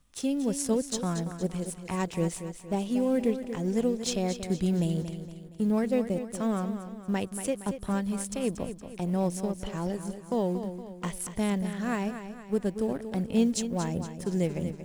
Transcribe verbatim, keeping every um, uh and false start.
King was so charmed with his address that he ordered a little chair to be made, in order that Tom might sit upon his table, and also a palace of gold, a span high, with a door an inch wide, to live in.